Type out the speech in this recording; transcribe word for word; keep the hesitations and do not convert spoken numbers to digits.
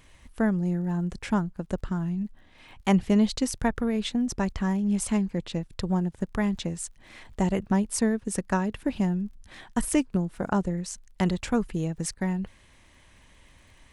firmly around the trunk of the pine, and finished his preparations by tying his handkerchief to one of the branches, that it might serve as a guide for him, a signal for others, and a trophy of his grandfather.